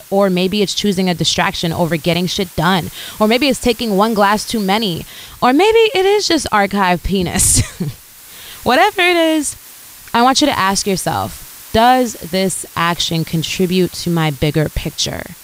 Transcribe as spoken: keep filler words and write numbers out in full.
Or maybe it's choosing a distraction over getting shit done. Or maybe it's taking one glass too many. Or maybe it is just archive penis. Whatever it is, I want you to ask yourself, does this action contribute to my bigger picture?